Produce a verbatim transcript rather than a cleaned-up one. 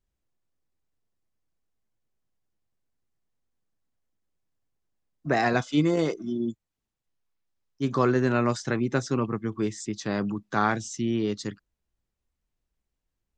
Beh, alla fine i, i goal della nostra vita sono proprio questi, cioè buttarsi e cercare.